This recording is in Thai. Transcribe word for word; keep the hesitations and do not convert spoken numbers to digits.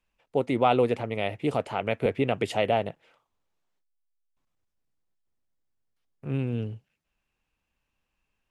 ปกติวาโลจะทำยังไงพี่ขอถามหน่อยเผื่อพี่นำไปใช้ได้เนี่ยอืม